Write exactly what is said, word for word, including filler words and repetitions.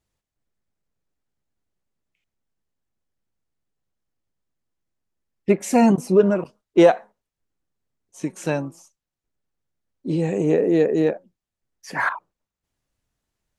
Six Sense, bener. Iya, Six Sense. Iya, iya, iya, iya. Siap.